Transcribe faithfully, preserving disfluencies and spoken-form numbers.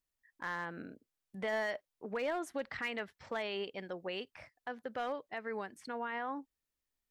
Um, the whales would kind of play in the wake of the boat every once in a while.